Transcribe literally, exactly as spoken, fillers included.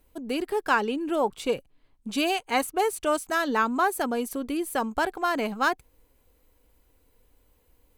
દીર્ઘકાલીન રોગ છે જે એસ્બેસ્ટોસના લાંબા સમય સુધી સંપર્કમાં રહેવાથી